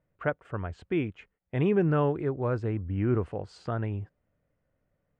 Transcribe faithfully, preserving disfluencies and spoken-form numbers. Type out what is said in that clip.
prepped for my speech, and even though it was a beautiful, sunny